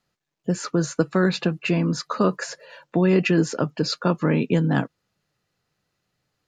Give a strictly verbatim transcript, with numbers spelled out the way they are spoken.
This was the first of James Cook's voyages of discovery in that